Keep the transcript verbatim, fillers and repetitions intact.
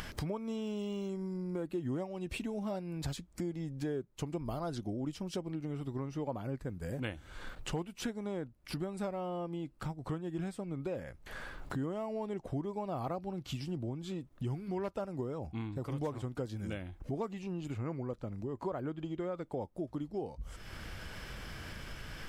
부모님에게 요양원이 필요한 자식들이 이제 점점 많아지고 우리 청취자분들 중에서도 그런 수요가 많을 텐데 네. 저도 최근에 주변 사람이 하고 그런 얘기를 했었는데 그 요양원을 고르거나 알아보는 기준이 뭔지 영 몰랐다는 거예요. 음, 제가 그렇죠. 공부하기 전까지는. 네. 뭐가 기준인지도 전혀 몰랐다는 거예요. 그걸 알려드리기도 해야 될 것 같고 그리고